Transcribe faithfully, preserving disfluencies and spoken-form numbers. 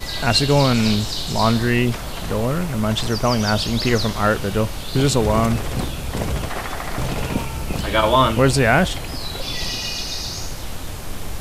Acid going laundry door. Never mind, she's repelling master. You can peek her from art vigil. Who's just alone? I got one. Where's the ash?